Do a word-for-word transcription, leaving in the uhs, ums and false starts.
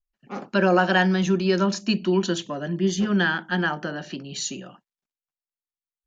però la gran majoria dels títols es poden visionar en alta definició.